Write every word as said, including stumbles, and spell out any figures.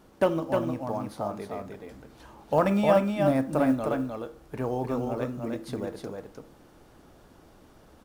പെട്ടെന്ന് ഉണങ്ങിപ്പോകാൻ സാധ്യതയുണ്ട്. ഉണങ്ങിയ നേത്രങ്ങൾ രോഗങ്ങളെ വിളിച്ചു വരുത്തും.